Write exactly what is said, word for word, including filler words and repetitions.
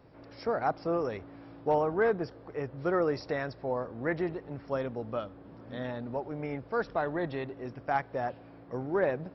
Sure, absolutely. Well, a rib is, it literally stands for rigid inflatable boat. And what we mean first by rigid is the fact that a rib